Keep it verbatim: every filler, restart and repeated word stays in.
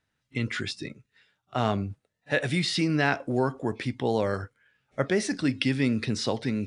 Interesting. Um, ha- have you seen that work where people are are basically giving consulting